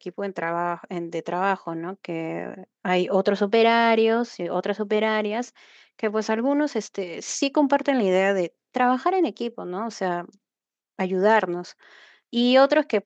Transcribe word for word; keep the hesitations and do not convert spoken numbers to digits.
equipo en traba- en- de trabajo, ¿no? Que hay otros operarios y otras operarias que pues algunos este, sí comparten la idea de trabajar en equipo, ¿no? O sea, ayudarnos. Y otros que